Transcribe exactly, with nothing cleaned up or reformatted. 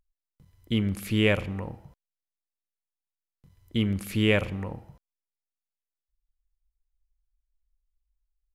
infierno, infierno.